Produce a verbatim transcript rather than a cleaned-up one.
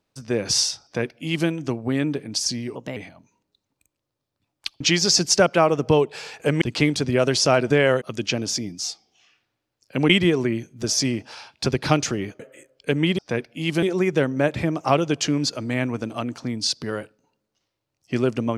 this, that even the wind and sea obey him. Jesus had stepped out of the boat and they came to the other side of there of the Gennesenes. And immediately the sea to the country, immediately that immediately there met him out of the tombs a man with an unclean spirit. He lived among